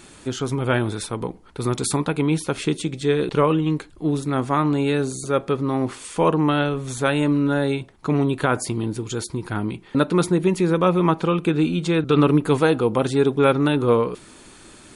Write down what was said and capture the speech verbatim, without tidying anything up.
już rozmawiają ze sobą. To znaczy są takie miejsca w sieci, gdzie trolling uznawany jest za pewną formę wzajemnej komunikacji między uczestnikami. Natomiast najwięcej zabawy ma troll, kiedy idzie do normikowego, bardziej regularnego